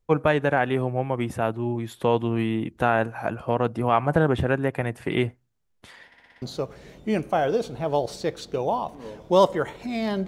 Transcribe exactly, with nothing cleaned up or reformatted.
كل بقى يدار عليهم، هما بيساعدوه يصطادوا ي- بتاع الح- الحوارات دي. هو عامة البشرية اللي هي كانت في ايه. So you can fire this and have all six go off. Well, if your hand